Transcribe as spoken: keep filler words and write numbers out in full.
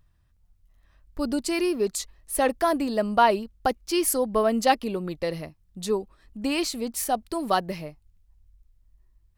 ਪੁਦੂਚੇਰੀ ਵਿੱਚ ਸੜਕਾਂ ਦੀ ਲੰਬਾਈ ਪੱਚੀ ਸੌ ਬਵੰਜਾ ਕਿਲੋਮੀਟਰ ਹੈ, ਜੋ ਦੇਸ਼ ਵਿੱਚ ਸਭ ਤੋਂ ਵੱਧ ਹੈ।